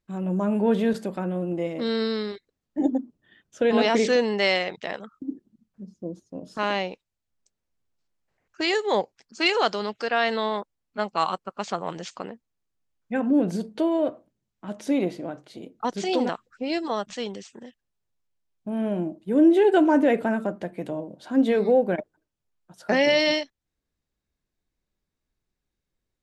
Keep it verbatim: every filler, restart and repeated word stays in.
あの、マンゴージュースとか飲んうで、ーん。それもうの繰り返休んでみたいな。そうそうそう。はい。冬も冬はどのくらいの、なんかあったかさなんですかね？いや、もうずっと暑いですよ、あっち。ずっとな暑いんだ。冬も暑いんですね。うん、よんじゅうどまではいかなかったけど、うん。さんじゅうごぐらい暑かったですね。ええ。